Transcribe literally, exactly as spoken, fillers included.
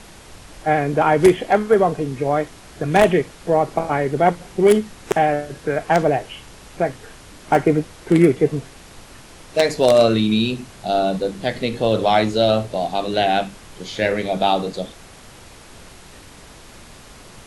And I wish everyone can enjoy the magic brought by the Web three at uh, Avalanche. Thanks. I give it to you, Jason. Thanks for Lini, uh, the technical advisor for our lab, for sharing about the